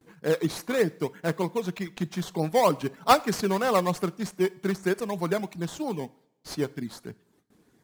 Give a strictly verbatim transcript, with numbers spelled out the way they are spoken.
è, è stretto, è qualcosa che, che ci sconvolge. Anche se non è la nostra triste, tristezza, non vogliamo che nessuno sia triste.